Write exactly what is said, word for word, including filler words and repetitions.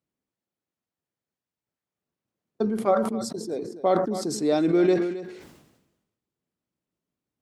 Tabii farklı bir sesi, farklı bir sesi. Yani böyle